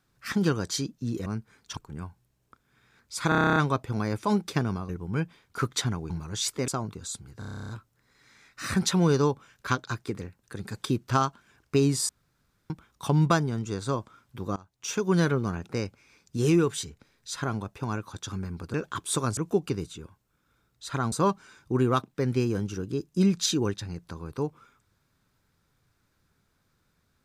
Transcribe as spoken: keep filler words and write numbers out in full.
한결같이 이 앨범은 적군요. 사랑과 평화의 펑키한 음악 앨범을 극찬하고 정말로 시대의 사운드였습니다. 한참 후에도 각 악기들, 그러니까 기타, 베이스, 건반 연주에서 누가 최고냐를 논할 때 예외 없이 사랑과 평화를 거쳐간 멤버들을 앞서간 것을 꼽게 되지요. 사랑서 우리 락밴드의 연주력이 일치월장했다고 해도